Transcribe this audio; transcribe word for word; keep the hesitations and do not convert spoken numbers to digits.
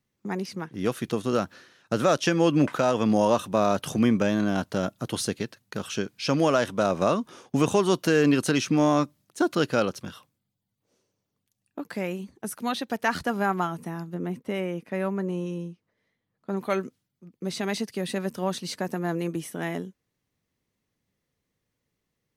מה נשמע? יופי, טוב, תודה. אדוות, שם מאוד מוכר ומוערך בתחומים בהן את, את עוסקת, כך ששמעו עלייך בעבר, ובכל זאת נרצה לשמוע קצת רקע על עצמך. אוקיי, אז כמו שפתחת ואמרת, באמת כיום אני קודם כל משמשת כיושבת ראש לשכת המאמנים בישראל.